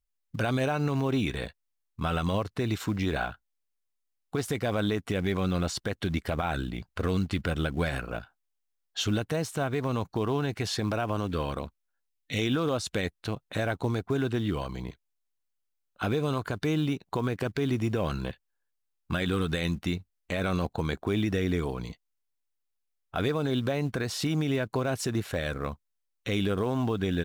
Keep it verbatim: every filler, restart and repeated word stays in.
Brameranno morire, ma la morte li fuggirà. Queste cavallette avevano l'aspetto di cavalli, pronti per la guerra. Sulla testa avevano corone che sembravano d'oro, e il loro aspetto era come quello degli uomini. Avevano capelli come capelli di donne, ma i loro denti erano come quelli dei leoni. Avevano il ventre simile a corazze di ferro, e il rombo del